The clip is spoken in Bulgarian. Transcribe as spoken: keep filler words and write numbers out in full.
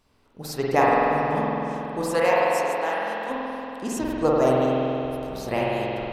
осветяват ума, озаряват съзнанието и са вглъбени в прозрението.